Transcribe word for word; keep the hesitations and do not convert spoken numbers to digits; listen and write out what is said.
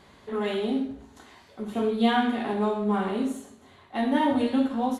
Rain from Young and Old Mice. And then we look also